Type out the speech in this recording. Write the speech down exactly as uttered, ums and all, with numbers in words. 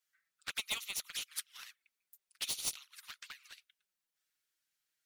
I mean, the obvious question is why? Just to start with quite plainly.